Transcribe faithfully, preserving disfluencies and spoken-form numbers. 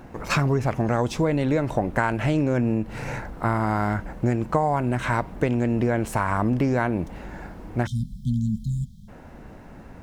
ทางบริษัทของเราช่วยในเรื่องของการให้เงินเงินก้อนนะครับเป็นเงินเดือนสามเดือนนะครับ